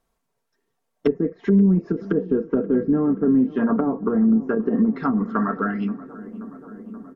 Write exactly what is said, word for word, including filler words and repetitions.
It's extremely suspicious that there's no information about brains that didn't come from a brain.